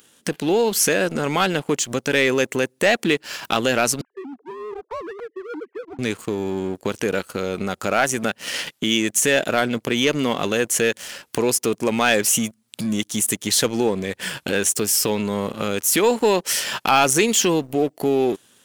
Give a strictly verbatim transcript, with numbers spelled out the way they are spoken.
тепло, все нормально, хоч батареї ледь-ледь теплі, але разом у них у квартирах на Каразіна. І це реально приємно, але це просто от ламає всі якісь такі шаблони стосовно цього. А з іншого боку,